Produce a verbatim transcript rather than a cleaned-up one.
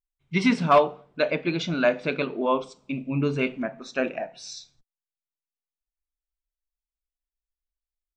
This is how the application lifecycle works in Windows eight macro style apps.